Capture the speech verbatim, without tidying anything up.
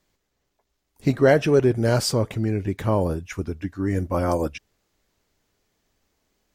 He graduated Nassau Community College with a degree in biology.